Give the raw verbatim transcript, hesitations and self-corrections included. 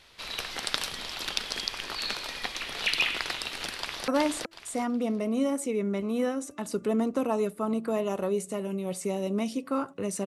Todas sean bienvenidas y bienvenidos al suplemento radiofónico de la revista de la Universidad de México. Les